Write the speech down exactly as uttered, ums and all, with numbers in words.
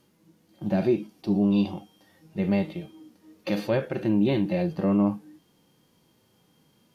David tuvo un hijo, Demetrio, que fue pretendiente al trono